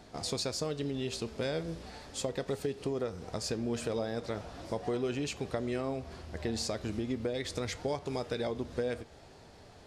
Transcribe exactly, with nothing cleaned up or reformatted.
A associação administra o P E V, só que a prefeitura, a Semusf, ela entra com apoio logístico, com caminhão, aqueles sacos big bags, transporta o material do P E V.